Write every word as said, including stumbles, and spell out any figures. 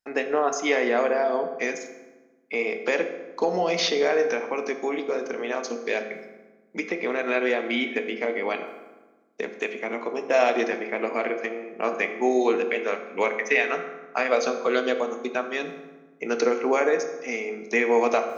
antes no hacía y ahora hago, es eh, ver cómo es llegar en transporte público a determinados hospedajes. Viste que uno en Airbnb se fija que, bueno, te, te fijas los comentarios, te fijas los barrios en, ¿no? en Google, depende del lugar que sea, ¿no? A mí me pasó en Colombia cuando fui también, en otros lugares eh, de Bogotá.